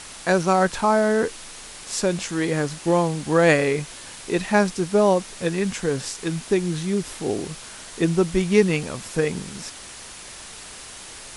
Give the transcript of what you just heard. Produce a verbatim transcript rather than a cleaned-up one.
As our entire century has grown gray, it has developed an interest in things youthful, in the beginning of things.